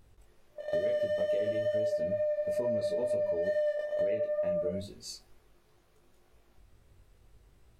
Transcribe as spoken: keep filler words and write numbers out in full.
Directed by Gayleen Preston, the film was also called "Bread and Roses".